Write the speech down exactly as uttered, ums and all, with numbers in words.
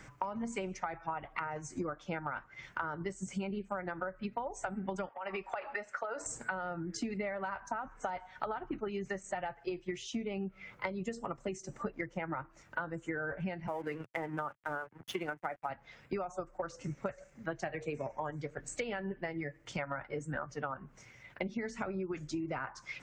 on the same tripod as your camera. Um, this is handy for a number of people. Some people don't want to be quite this close um, to their laptop, but a lot of people use this setup if you're shooting and you just want a place to put your camera, um, if you're hand-holding and not um, shooting on tripod. You also, of course, can put the tether table on different stand than your camera is mounted on. And here's how you would do that.